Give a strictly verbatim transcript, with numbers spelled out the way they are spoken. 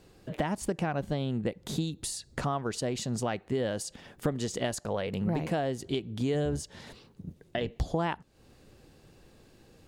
That's the kind of thing that keeps conversations like this from just escalating, right. because it gives a platform